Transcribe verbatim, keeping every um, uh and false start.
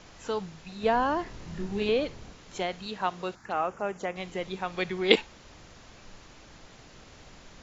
So biar duit jadi hamba kau, kau jangan jadi hamba duit.